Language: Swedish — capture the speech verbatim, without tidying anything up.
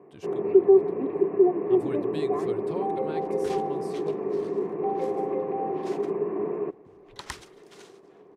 Han får ett byggföretag, de äger tillsammans.